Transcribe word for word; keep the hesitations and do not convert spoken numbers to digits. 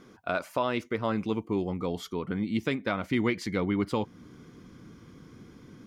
uh, five behind Liverpool on goals scored. And you think, Dan, a few weeks ago we were talking